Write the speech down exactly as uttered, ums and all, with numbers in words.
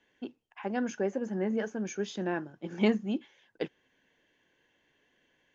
حاجة مش كويسة، بس الناس دي أصلًا مش وِش نعمة، الناس دي